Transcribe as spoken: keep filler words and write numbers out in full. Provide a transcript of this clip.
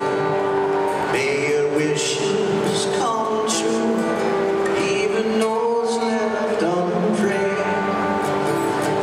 May your wishes come true, even those left unprayed.